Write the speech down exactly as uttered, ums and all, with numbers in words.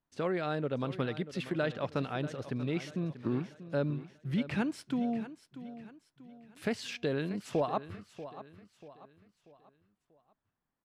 Story ein oder manchmal ergibt sich vielleicht auch dann eins aus dem nächsten. Mhm. Ähm, wie kannst du feststellen, vorab,